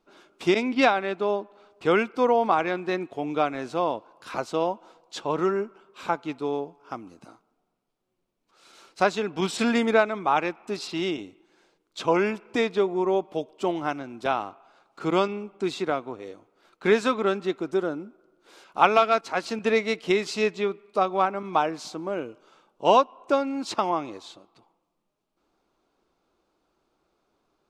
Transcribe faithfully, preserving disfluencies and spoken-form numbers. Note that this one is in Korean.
비행기 안에도 별도로 마련된 공간에서 가서 절을 하기도 합니다. 사실 무슬림이라는 말의 뜻이 절대적으로 복종하는 자, 그런 뜻이라고 해요. 그래서 그런지 그들은 알라가 자신들에게 계시해 주었다고 하는 말씀을 어떤 상황에서도